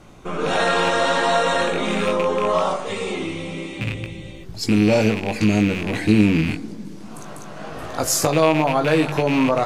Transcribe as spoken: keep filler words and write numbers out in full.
بسم الله الرحمن الرحيم. السلام عليكم ورحمة